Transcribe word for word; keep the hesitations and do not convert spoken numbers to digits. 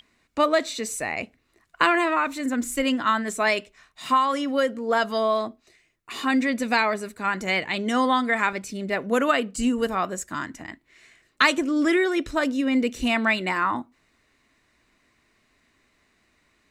But let's just say I don't have options. I'm sitting on this like Hollywood level, hundreds of hours of content. I no longer have a team to, what do I do with all this content? I could literally plug you into Cam right now.